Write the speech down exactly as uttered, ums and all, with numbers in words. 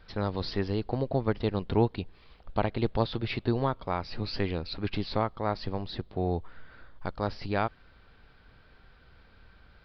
ensinar vocês aí como converter um truque para que ele possa substituir uma classe, ou seja, substituir só a classe, vamos supor, a classe A